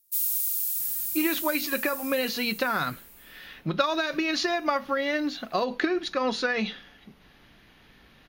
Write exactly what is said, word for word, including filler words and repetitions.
You just wasted a couple minutes of your time. With all that being said, my friends, old Coop's gonna say,